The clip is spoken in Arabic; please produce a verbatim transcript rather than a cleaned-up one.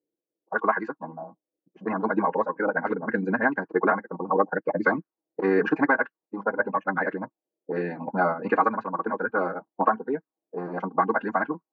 حاجات كلها حديثه يعني ما مش الدنيا عندهم قديمه او تراث او كده، لا يعني اغلب الاماكن اللي نزلناها يعني كانت كلها اماكن كانت كلها حاجات حديثه يعني. آه، مشكلتي هناك بقى الاكل، في مشكله الاكل ما بعرفش اعمل معايا اكل هناك. آه، احنا يمكن اتعزمنا مثلا مرتين او ثلاثه في مطاعم تركيه آه، عشان تبقى عندهم اكل ينفع ناكله،